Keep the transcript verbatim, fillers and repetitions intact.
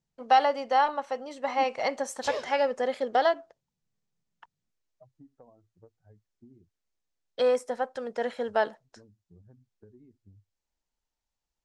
بلدي ده ما فادنيش بحاجة. انت استفدت حاجة بتاريخ البلد؟ أكيد طبعا استفدت حاجات كتير. ايه استفدت من تاريخ البلد؟ كنت بحب التاريخ.